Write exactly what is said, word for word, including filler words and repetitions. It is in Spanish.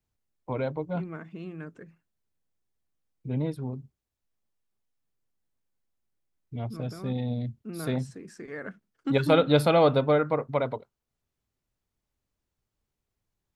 por época. Imagínate. Clint Eastwood. No No sé tengo. si. No, Sí. sí, sí era. Yo solo, yo solo voté por él por, por época.